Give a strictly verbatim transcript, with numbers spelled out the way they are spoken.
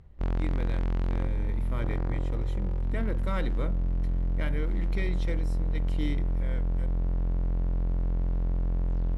girmeden e, ifade etmeye çalışayım. Devlet galiba yani ülke içerisindeki e,